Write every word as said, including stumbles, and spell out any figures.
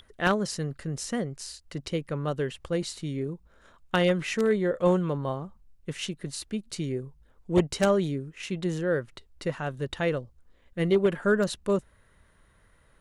Allison consents to take a mother's place to you. I am sure your own mamma, if she could speak to you, would tell you she deserved to have the title, and it would hurt us both.